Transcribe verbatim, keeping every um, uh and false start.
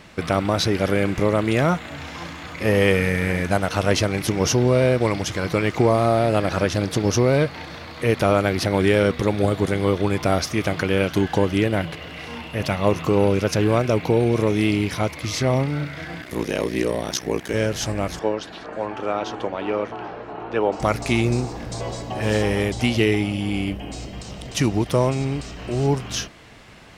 Eta hamaseigarren programia, e, dana jarraixan entzungo zue, bueno, musika elektronikoa, dana jarraixan entzungo zue, eta danak izango die promoek urrengo egun eta astietan kaleratuko dienak. Eta gaurko irratsaioan dauko Rodi Hutchinson, Rude Audio, Ash Walker, Sonar Host, Honra, Sotomayor, Devon Parkin, eh, D J Two Button, Urge,